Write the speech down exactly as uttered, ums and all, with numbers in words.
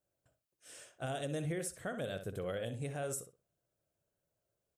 Uh, and then here's Kermit at the door, and he has